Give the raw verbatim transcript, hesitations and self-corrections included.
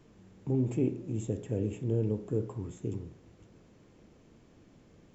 mooncake is a traditional local cuisine